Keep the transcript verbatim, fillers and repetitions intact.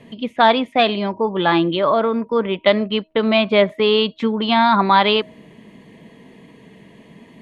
की सारी सहेलियों को बुलाएंगे और उनको रिटर्न गिफ्ट में जैसे चूड़ियां हमारे